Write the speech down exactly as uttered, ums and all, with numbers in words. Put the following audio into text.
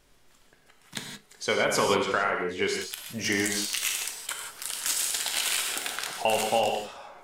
So that's all those drag is just juice, all pulp.